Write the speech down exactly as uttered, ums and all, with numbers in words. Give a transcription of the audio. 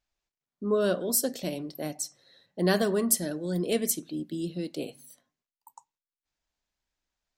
Moore also claimed that "another winter will inevitably be her death".